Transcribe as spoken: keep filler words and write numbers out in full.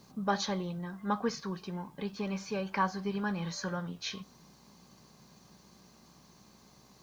Bacia Lin, ma quest'ultimo ritiene sia il caso di rimanere solo amici.